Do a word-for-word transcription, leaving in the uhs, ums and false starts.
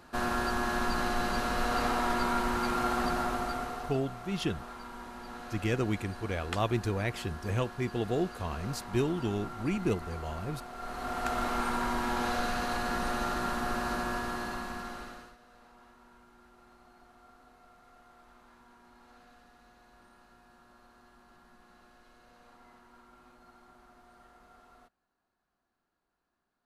called Vision. Together we can put our love into action to help people of all kinds build or rebuild their lives.